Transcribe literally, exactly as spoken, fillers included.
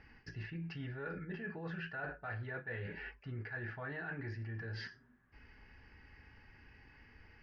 Die fiktive, mittelgroße Stadt Bahia Bay, die in Kalifornien angesiedelt ist.